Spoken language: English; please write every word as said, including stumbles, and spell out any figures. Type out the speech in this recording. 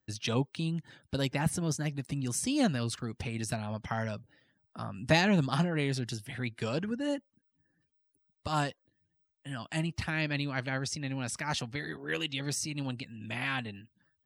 is joking, but like that's the most negative thing you'll see on those group pages that I'm a part of. Um, that or the moderators are just very good with it. But you know, anytime anyone I've ever seen anyone at Scotch Show, very rarely do you ever see anyone getting mad and